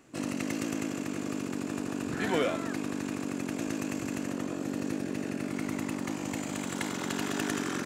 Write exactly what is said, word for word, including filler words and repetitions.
뭐야?